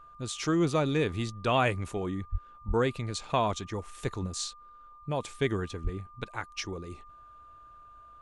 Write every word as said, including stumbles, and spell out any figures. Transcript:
As true as I live, he's dying for you, breaking his heart at your fickleness. Not figuratively, but actually.